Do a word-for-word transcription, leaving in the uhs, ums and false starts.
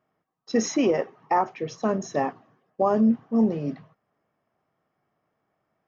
To see it after sunset, one will need